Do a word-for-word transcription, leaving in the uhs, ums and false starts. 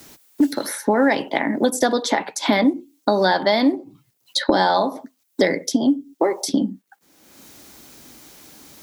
I'm going to put four right there. Let's double check. ten, eleven, twelve, thirteen, fourteen.